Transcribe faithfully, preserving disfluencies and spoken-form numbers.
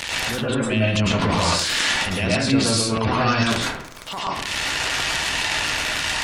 The other man jumped across, and as he does so, crying out, "Ha!"